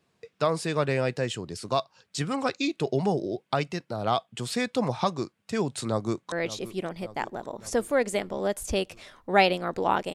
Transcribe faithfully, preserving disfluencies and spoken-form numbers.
男性が恋愛対象ですが、自分がいいと思う相手なら女性ともハグ、手をつなぐ。If you don't hit that level. So for example, let's take writing or blogging.